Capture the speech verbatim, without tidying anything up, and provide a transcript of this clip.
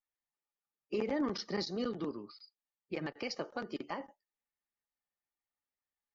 Eren uns tres mil duros, i amb aquesta quantitat...